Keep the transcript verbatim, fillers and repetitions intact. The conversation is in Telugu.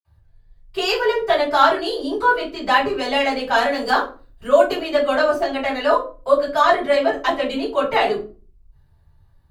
కేవలం తన కారుని ఇంకో వ్యక్తి దాటి వెళ్లాడనే కారణంగా రోడ్డు మీద గొడవ సంఘటనలో ఒక కారు డ్రైవర్ అతడిని కొట్టాడు.